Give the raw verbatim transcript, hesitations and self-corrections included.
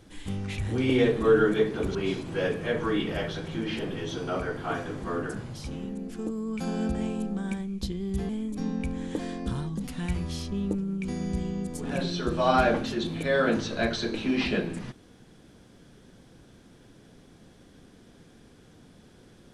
We at Murder Victim believe that every execution is another kind of murder. Who has survived his parents' execution